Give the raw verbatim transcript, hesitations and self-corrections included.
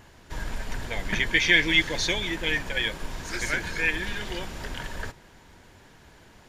J'ai pêché un joli poisson, il est à l'intérieur. C'est vrai. Et je le vois.